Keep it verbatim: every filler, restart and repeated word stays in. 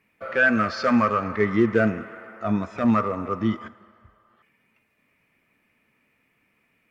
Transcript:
كان ثمرا جيدا أم ثمرا رديئا.